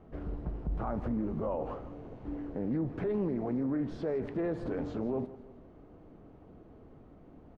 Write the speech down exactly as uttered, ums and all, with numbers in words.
Time for you to go. And you ping me when you reach safe distance, and we'll